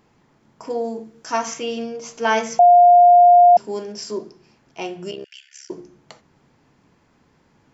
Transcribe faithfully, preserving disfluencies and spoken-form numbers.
Kuih Kaswi sliced Bee Hoon Soup and green bean soup